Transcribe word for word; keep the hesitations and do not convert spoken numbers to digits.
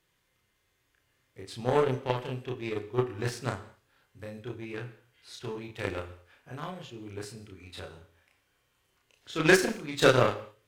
It's more important to be a good listener than to be a storyteller. And how much do we listen to each other? So listen to each other